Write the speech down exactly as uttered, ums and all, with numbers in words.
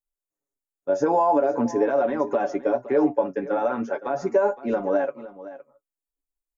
La seva obra, considerada neoclàssica, crea un pont entre la dansa clàssica i la moderna.